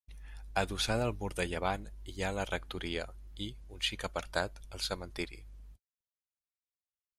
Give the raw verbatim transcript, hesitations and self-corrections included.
Adossada al mur de llevant hi ha la rectoria i, un xic apartat, el cementiri.